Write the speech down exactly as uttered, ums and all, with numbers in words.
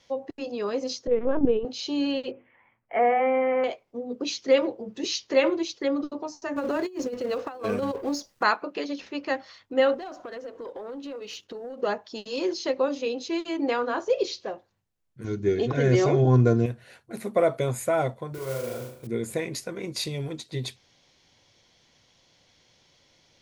opiniões extremamente é, um extremo, do extremo do extremo do conservadorismo, entendeu? Falando é. uns papos que a gente fica, meu Deus, por exemplo, onde eu estudo aqui, chegou gente neonazista. Meu Deus, é essa onda, né? Mas se for para pensar, quando eu era adolescente, também tinha muita gente